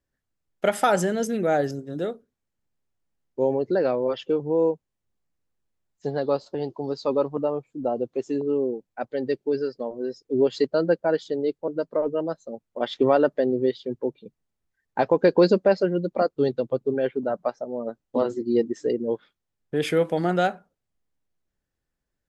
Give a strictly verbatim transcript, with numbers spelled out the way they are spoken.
para fazer nas linguagens, entendeu? Pô, muito legal. Eu acho que eu vou. Esses negócios que a gente conversou agora, eu vou dar uma estudada. Eu preciso aprender coisas novas. Eu gostei tanto da calistenia quanto da programação. Eu acho que vale a pena investir um pouquinho. Aí qualquer coisa eu peço ajuda pra tu, então, pra tu me ajudar a passar uma, umas guias disso aí novo. Fechou, pode mandar.